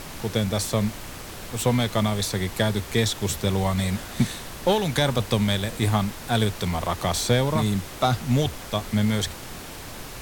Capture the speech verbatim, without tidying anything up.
kuten tässä on somekanavissakin käyty keskustelua, niin Oulun Kärpät on meille ihan älyttömän rakas seura. Niinpä. Mutta me myöskin